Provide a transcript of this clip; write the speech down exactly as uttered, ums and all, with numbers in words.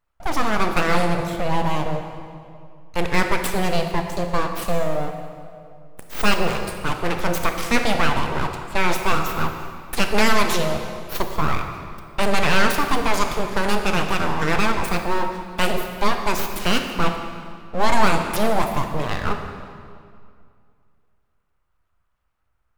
there's a lot of volume created, an opportunity for people to segment, like when it comes to copywriting, like here's this, like technology support. And then I also think there's a component that I get a lot of, it's like, well, I've built this tech, like, what do I do with it now?